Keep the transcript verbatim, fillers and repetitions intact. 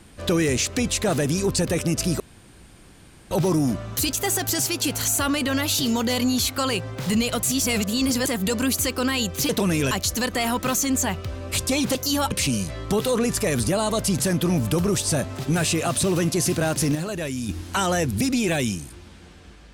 To je špička ve výuce technických oborů. Přijďte se přesvědčit sami do naší moderní školy. Dny od Cíře v Dýnře se v Dobrušce konají třetího a čtvrtého prosince. Chtějte tího lepší. Podorlické vzdělávací centrum v Dobrušce. Naši absolventi si práci nehledají, ale vybírají.